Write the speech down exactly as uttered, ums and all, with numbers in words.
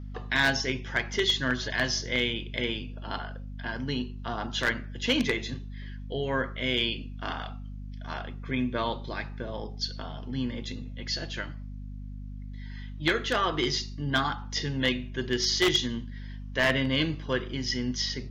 as a practitioner, as a a, uh, a lean, uh, I'm sorry, a change agent, or a uh, uh, green belt, black belt, uh, lean agent, et cetera. Your job is not to make the decision that an input is insignificant.